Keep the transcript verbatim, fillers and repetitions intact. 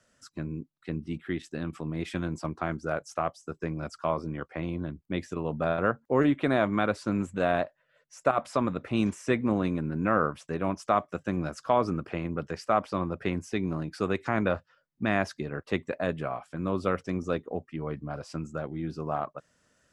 can can decrease the inflammation, and sometimes that stops the thing that's causing your pain and makes it a little better. Or you can have medicines that stop some of the pain signaling in the nerves. They don't stop the thing that's causing the pain, but they stop some of the pain signaling. So they kind of mask it or take the edge off. And those are things like opioid medicines that we use a lot, like